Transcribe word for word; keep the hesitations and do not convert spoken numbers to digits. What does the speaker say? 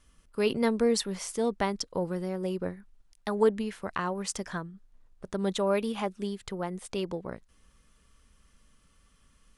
Great numbers were still bent over their labor, and would be for hours to come, but the majority had leave to wend stablewards.